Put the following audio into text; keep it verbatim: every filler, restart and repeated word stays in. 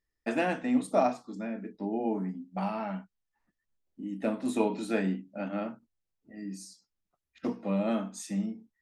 Mas, né, tem os clássicos, né? Beethoven, Bach e tantos outros aí. Aham, é isso. Chopin, sim.